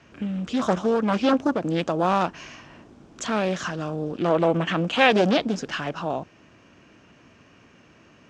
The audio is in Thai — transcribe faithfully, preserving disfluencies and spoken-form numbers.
อืมพี่ขอโทษเนาะที่ต้องพูดแบบนี้แต่ว่าใช่ค่ะเราเราเรามาทำแค่เดือนเนี้ยเดือนสุดท้ายพอ